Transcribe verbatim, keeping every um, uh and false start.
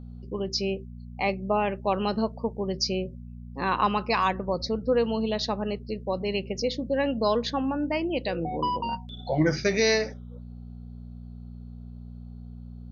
করেছে, একবার কর্মাধ্যক্ষ করেছে, আমাকে আট বছর ধরে মহিলা সভানেত্রীর পদে রেখেছে, সুতরাং দল সম্মান দেয়নি এটা আমি বলবো না। কংগ্রেস থেকে